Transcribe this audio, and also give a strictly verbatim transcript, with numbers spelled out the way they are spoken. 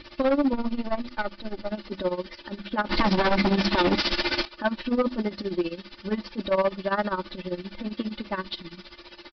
Furthermore, he went up to one of the dogs and plucked his one from his mouth and threw up a little way, whilst the dog ran after him, thinking to catch him.